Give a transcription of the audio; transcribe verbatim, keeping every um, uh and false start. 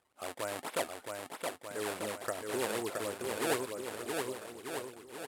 I glanced up. There was no crop door, which was